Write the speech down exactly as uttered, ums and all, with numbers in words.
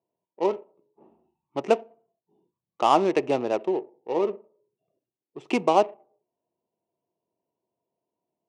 और मतलब काम ही अटक गया मेरा तो। और उसके बाद